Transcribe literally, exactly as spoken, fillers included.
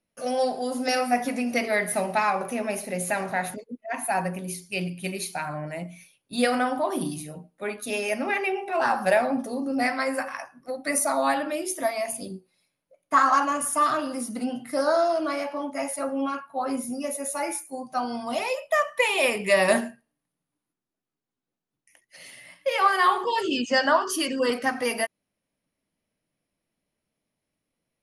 Com os meus aqui do interior de São Paulo, tem uma expressão que eu acho muito engraçada que eles, que ele- que eles falam, né? E eu não corrijo, porque não é nenhum palavrão, tudo, né? Mas a- o pessoal olha meio estranho assim. Tá lá na sala, eles brincando, aí acontece alguma coisinha, você só escuta um eita pega! E eu não corrijo, eu não tiro o eita pega.